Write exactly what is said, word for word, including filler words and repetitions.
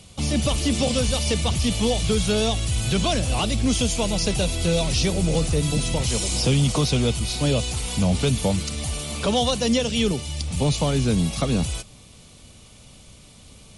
C'est parti pour deux heures, c'est parti pour deux heures de bonheur. Avec nous ce soir dans cet after, Jérôme Roten. Bonsoir Jérôme. Salut Nico, salut à tous. Comment il va ? Non, en pleine forme. Comment va Daniel Riolo ? Bonsoir les amis, très bien.